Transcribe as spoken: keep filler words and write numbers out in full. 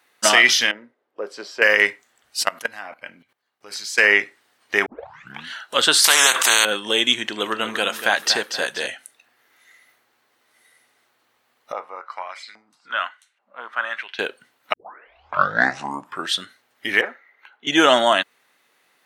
Conversation, let's just say something happened. Let's just say they... Let's just say that the lady who delivered them got a fat tip that day. Of a caution? No. A financial tip. Per person. You do? You do it online.